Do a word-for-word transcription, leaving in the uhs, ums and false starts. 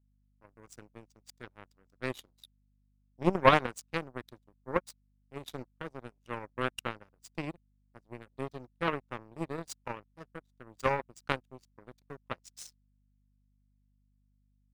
although Saint Vincent still has reservations. Meanwhile, as Ken Richards reports, Haitian President Jean-Bertrand Aristide has been updating CARICOM leaders on efforts to resolve his country's political crisis.